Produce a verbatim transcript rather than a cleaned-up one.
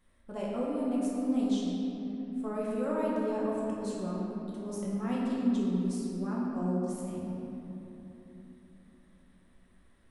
But I owe you an explanation, for if your idea of it was wrong, it was a mighty ingenious one all the same.